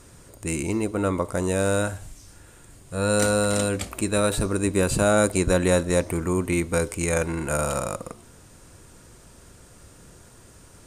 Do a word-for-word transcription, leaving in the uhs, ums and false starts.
Jadi ini penampakannya. Uh, kita seperti biasa kita lihat-lihat dulu di bagian uh,